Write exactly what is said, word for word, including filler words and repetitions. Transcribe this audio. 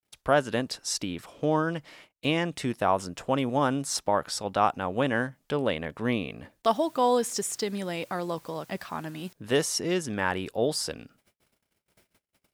president Steve Horn, and two thousand twenty-one Spark Soldotna winner Delana Green. The whole goal is to stimulate our local economy. This is Maddie Olson.